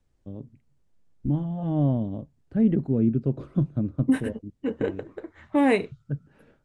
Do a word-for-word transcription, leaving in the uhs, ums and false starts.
あ、まあ、体力はいるところだなとは思って、はい。